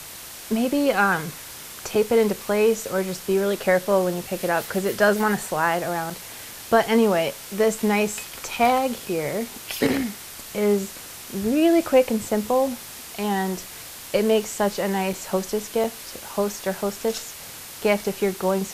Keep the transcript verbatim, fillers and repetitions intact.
maybe um, tape it into place, or just be really careful when you pick it up because it does want to slide around. But anyway, this nice tag here is really quick and simple, and it makes such a nice hostess gift, host or hostess gift if you're going